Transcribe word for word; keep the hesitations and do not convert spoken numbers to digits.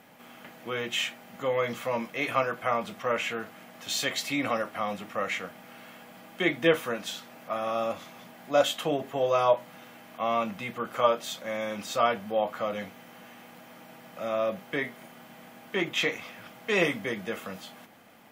which going from eight hundred pounds of pressure to sixteen hundred pounds of pressure. Big difference. Uh, less tool pull out on deeper cuts and sidewall cutting. Uh, big, big, cha big, big difference.